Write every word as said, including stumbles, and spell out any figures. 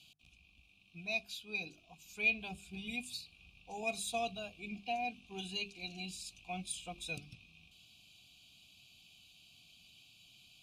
Maxwell, a friend of Phillips, oversaw the entire project and its construction.